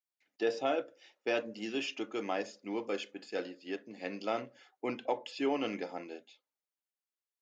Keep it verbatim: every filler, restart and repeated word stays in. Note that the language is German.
Deshalb werden diese Stücke meist nur bei spezialisierten Händlern und Auktionen gehandelt.